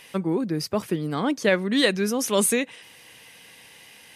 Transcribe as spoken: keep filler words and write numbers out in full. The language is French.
Go de sport féminin qui a voulu il y a deux ans se lancer